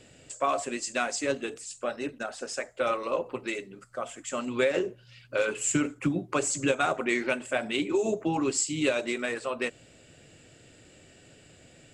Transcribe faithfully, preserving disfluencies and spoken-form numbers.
Espace résidentiel de disponible dans ce secteur-là pour des constructions nouvelles, euh, surtout, possiblement pour des jeunes familles ou pour aussi euh, des maisons d'intérêt.